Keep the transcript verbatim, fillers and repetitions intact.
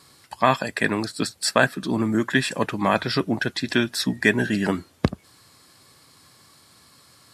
Mit Spracherkennung ist es zweifelsohne möglich, automatische Untertitel zu generieren.